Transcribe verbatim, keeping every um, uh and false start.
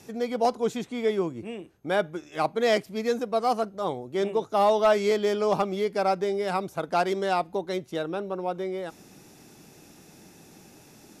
इतने की बहुत कोशिश की गई होगी। मैं अपने एक्सपीरियंस से बता सकता हूँ कि इनको कहा होगा ये ले लो, हम ये करा देंगे, हम सरकारी में आपको कहीं चेयरमैन बनवा देंगे।